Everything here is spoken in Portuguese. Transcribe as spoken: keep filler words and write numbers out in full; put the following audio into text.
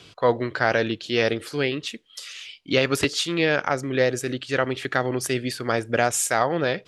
com algum cara ali que era influente. E aí você tinha as mulheres ali que geralmente ficavam no serviço mais braçal, né?